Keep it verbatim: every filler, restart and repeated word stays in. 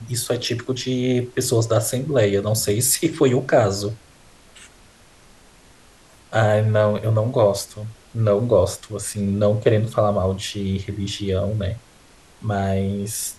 isso é típico de pessoas da Assembleia. Não sei se foi o caso. Ai, não, eu não gosto. Não gosto, assim, não querendo falar mal de religião, né? Mas